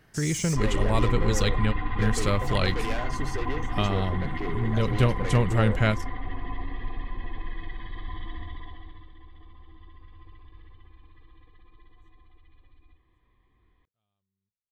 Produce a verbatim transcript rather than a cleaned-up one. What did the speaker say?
creation, which a lot of it was like no inner stuff, like um, no, don't don't try and pass.